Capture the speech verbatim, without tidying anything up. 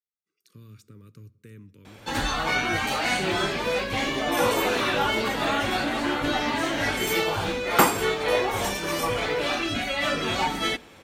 Haastava tuohon tempoon.